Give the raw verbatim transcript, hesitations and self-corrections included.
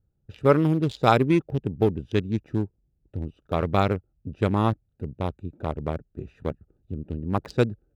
مشورن ہُنٛد ساروِی کھۅتہٕ بوڈ ذریعہ چھُ تُہٕنز کارٕبٲرِ جماعت تہٕ باقی کارٕبٲرِ پیشور، یِم تُہٕندۍ مقصد